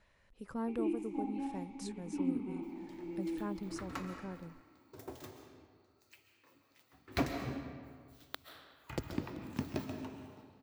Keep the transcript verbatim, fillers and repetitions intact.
He climbed over the wooden fence resolutely and found himself in the garden.